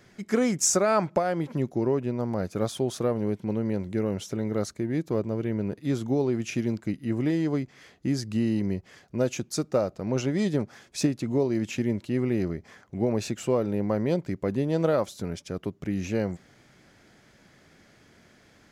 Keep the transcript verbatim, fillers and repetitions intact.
Крыть срам памятнику Родина-Мать. Расул сравнивает монумент героям Сталинградской битвы одновременно и с голой вечеринкой Ивлеевой, и с геями. Значит, цитата. «Мы же видим все эти голые вечеринки Ивлеевой, гомосексуальные моменты и падение нравственности, а тут приезжаем